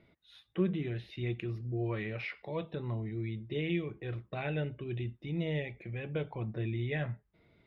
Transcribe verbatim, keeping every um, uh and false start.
Studijos siekis buvo ieškoti naujų idėjų ir talentų rytinėje Kvebeko dalyje.